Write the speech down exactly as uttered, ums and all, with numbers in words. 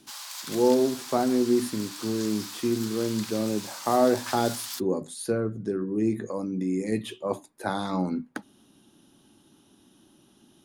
Wolf families, including children, donned hard hats to observe the rig on the edge of town.